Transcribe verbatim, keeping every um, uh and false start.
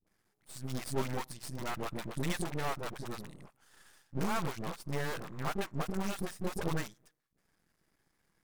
změnit svoji moc, si dělat nějakou, něco udělat, aby se to změnilo. Druhá možnost je, máte, máte možnost něco odejít.